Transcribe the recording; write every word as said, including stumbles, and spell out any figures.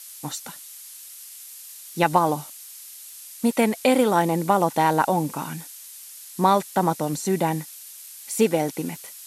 musta. Ja valo. Miten erilainen valo täällä onkaan. Malttamaton sydän, siveltimet,